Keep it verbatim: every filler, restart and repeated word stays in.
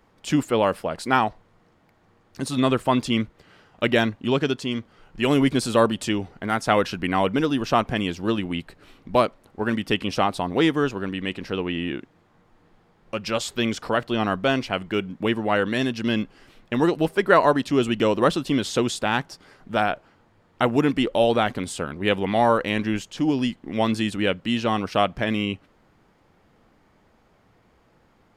to fill our flex. Now, this is another fun team. Again, you look at the team, the only weakness is R B two, and that's how it should be. Now, admittedly, Rashad Penny is really weak, but we're going to be taking shots on waivers. We're going to be making sure that we adjust things correctly on our bench, have good waiver wire management, and we're, we'll figure out R B two as we go. The rest of the team is so stacked that I wouldn't be all that concerned. We have Lamar, Andrews, two elite onesies. We have Bijan, Rashad Penny,